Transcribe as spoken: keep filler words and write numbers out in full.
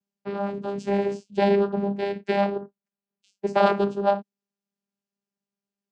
Pero entonces ya iba como que te amo. Estaba controlado.